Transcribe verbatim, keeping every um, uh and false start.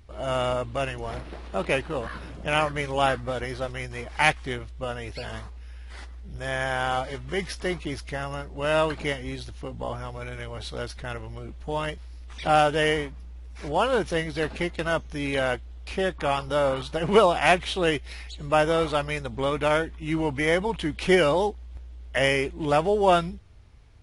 uh, bunny one. Okay, cool. And I don't mean live bunnies, I mean the active bunny thing. Now, if Big Stinky's coming, well, we can't use the football helmet anyway, so that's kind of a moot point. Uh, they, one of the things, they're kicking up the uh, kick on those. They will actually, and by those I mean the blow dart, you will be able to kill a level one